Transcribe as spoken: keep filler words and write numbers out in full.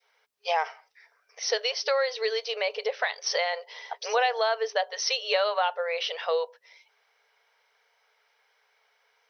Yeah. So these stories really do make a difference. And Absolutely. What I love is that the C E O of Operation Hope